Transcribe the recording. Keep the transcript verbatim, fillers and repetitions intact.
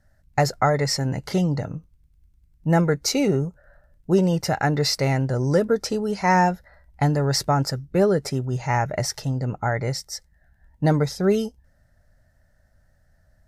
as artists in the kingdom. Number two, we need to understand the liberty we have and the responsibility we have as kingdom artists. Number three,